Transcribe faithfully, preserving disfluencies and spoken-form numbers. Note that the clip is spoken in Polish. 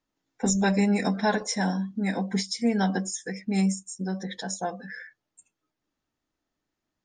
"Pozbawieni oparcia, nie opuścili nawet swych miejsc dotychczasowych."